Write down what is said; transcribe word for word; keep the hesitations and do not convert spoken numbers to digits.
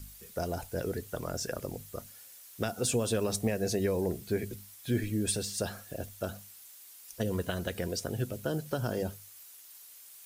pitää lähteä yrittämään sieltä, mutta mä suosiolla sitten mietin sen joulun tyh- tyhjyydessä, että ei ole mitään tekemistä, niin hypätään nyt tähän ja